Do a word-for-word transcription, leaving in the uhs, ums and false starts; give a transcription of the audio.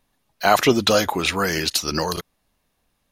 After the dike was raised to the northern